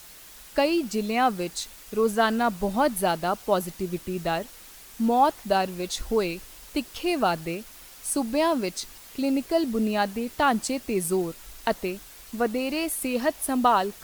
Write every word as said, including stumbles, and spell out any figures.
ਕਈ ਜ਼ਿਲ੍ਹਿਆਂ ਵਿੱਚ ਰੋਜ਼ਾਨਾ ਬਹੁਤ ਜ਼ਿਆਦਾ ਪੌਜ਼ਿਟੀਵਿਟੀ ਦਰ, ਮੌਤ ਦਰ ਵਿੱਚ ਹੋਏ ਤਿੱਖੇ ਵਾਧੇ, ਸੂਬਿਆਂ ਵਿੱਚ ਕਲੀਨਿਕਲ ਬੁਨਿਆਦੀ ਢਾਂਚੇ ਤੇ ਜ਼ੋਰ ਅਤੇ ਵਧੇਰੇ ਸਿਹਤ ਸੰਭਾਲ